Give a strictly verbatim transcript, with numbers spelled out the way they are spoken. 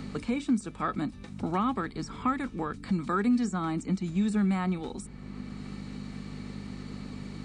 Applications department, Robert is hard at work converting designs into user manuals.